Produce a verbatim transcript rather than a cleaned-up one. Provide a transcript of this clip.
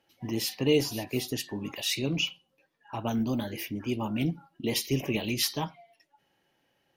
Després d'aquestes publicacions, abandona definitivament l'estil realista.